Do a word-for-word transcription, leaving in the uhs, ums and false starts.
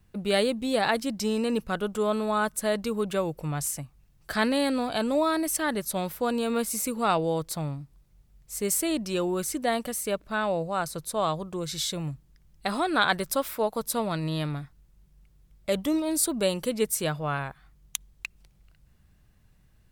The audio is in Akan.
Beaeɛ bi a agye din ne nipa dodoɔ no ata di hɔ dwa wɔ Kumase. Kane no ɛno ara ne sɛ adetɔnfoɔ nneɛma sisi hɔ a wɔretɔn. Seesei deɛ wɔasi dan kɛseɛ paa wɔ hɔ a sotɔɔ ahodoɔ hyehyɛ mu. Ɛhɔ na adetɔfoɔ kɔtɔ wɔn nneɛma. Adum nso bɛn kegye tia hɔ ara.